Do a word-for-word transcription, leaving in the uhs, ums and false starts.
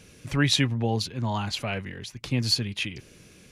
three Super Bowls in the last five years, the Kansas City Chiefs.